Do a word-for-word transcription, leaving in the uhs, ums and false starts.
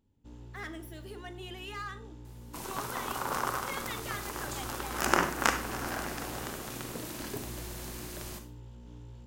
อ่านหนังสือพิมพ์วันนี้หรือยังรู้ไหมเรื่องนั้นการเป็นข่าวใหญ่แล้ว